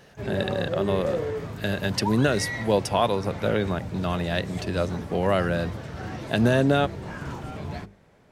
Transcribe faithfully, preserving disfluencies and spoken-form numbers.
Uh, on a, and to win those world titles, they were in like ninety-eight and two thousand four, I read. And then... Uh,